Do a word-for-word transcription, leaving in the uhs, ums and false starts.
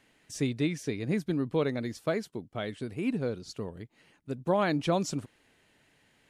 C D C, and he's been reporting on his Facebook page that he'd heard a story that Brian Johnson